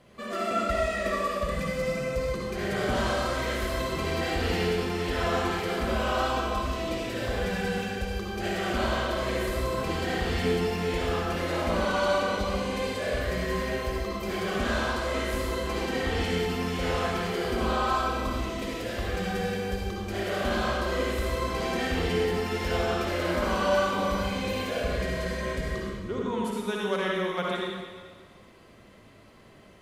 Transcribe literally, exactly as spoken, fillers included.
Wa Radio Fatick,